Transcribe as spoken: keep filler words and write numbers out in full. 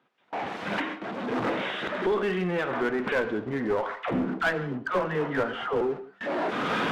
Originaire de l'État de New York, Amy Cornelia Shaw